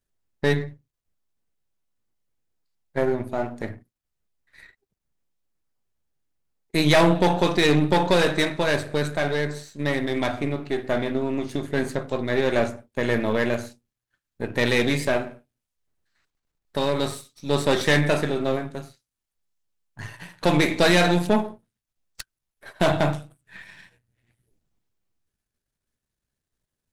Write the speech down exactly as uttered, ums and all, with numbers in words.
Sí, Pedro Infante. Y ya un poco, de, un poco de tiempo después, tal vez me, me imagino que también hubo mucha influencia por medio de las telenovelas de Televisa, todos los, los ochentas y los noventas. Con Victoria Rufo.